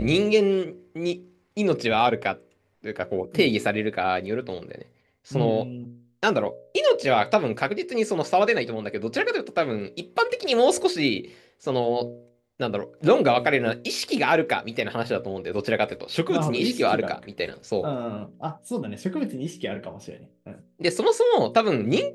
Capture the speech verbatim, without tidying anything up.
人間に命はあるかというか、こう定義されるかによると思うんだよね。その、なんだろう、命は多分確実にその差は出ないと思うんだけど、どちらかというと多分一般的にもう少し、その、なんだろう、論が分かれるのは意識があるかみたいな話だと思うんだよ、どちらかというと。植物に意識はあるかみたいな。そう。あ、そうだね。植物に意識あるかもしれない。うん、で、そもそも多分人